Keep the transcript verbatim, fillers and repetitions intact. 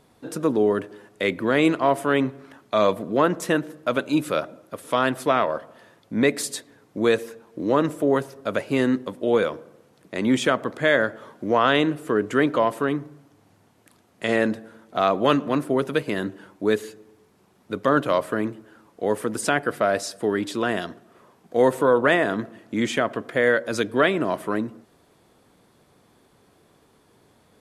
to the Lord a grain offering of one-tenth of an ephah of fine flour, mixed with one-fourth of a hin of oil. And you shall prepare wine for a drink offering, and uh, one one-fourth of a hin with the burnt offering, or for the sacrifice for each lamb. Or for a ram you shall prepare as a grain offering